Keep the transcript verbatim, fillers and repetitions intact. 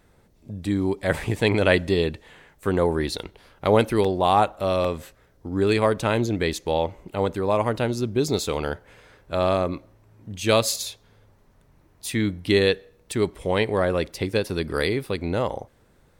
do everything that I did for no reason. I went through a lot of really hard times in baseball. I went through a lot of hard times as a business owner, um, just to get to a point where I like take that to the grave. Like, no,